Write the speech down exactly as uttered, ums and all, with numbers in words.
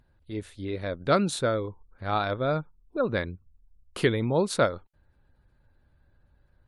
If ye have done so, however, well then, kill him also.